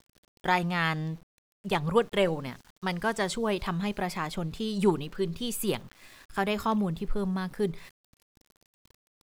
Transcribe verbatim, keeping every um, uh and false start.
รายงานอย่างรวดเร็วเนี่ยมันก็จะช่วยทำให้ประชาชนที่อยู่ในพื้นที่เสี่ยงเขาได้ข้อมูลที่เพิ่มมากขึ้น